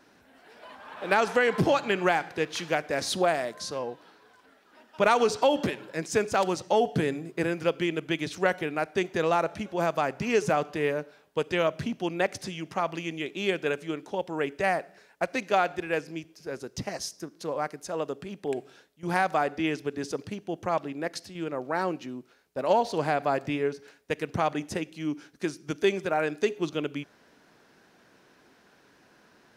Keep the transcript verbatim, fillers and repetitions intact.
And that was very important in rap, that you got that swag, so. But I was open, and since I was open, it ended up being the biggest record. And I think that a lot of people have ideas out there, but there are people next to you, probably in your ear, that if you incorporate that, I think God did it as me as a test, to, so I could tell other people, you have ideas, but there's some people probably next to you and around you that also have ideas that could probably take you, because the things that I didn't think was going to be